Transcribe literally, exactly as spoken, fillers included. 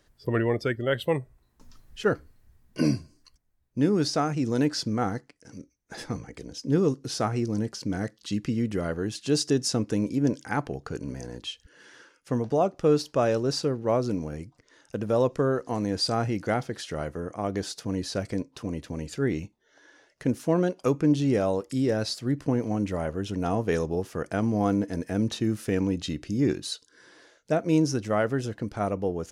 Somebody want to take the next one? Sure. New Asahi Linux Mac, oh my goodness, new Asahi Linux Mac G P U drivers just did something even Apple couldn't manage. From a blog post by Alyssa Rosenweg, a developer on the Asahi graphics driver, August twenty-second, twenty twenty-three, conformant OpenGL E S three point one drivers are now available for M one and M two family G P Us. That means the drivers are compatible with